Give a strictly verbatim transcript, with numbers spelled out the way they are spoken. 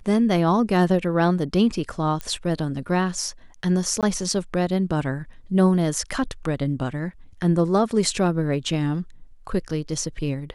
Then they all gathered around the dainty cloth spread on the grass, and the slices of bread and butter, known as cut bread and butter, and the lovely strawberry jam, quickly disappeared.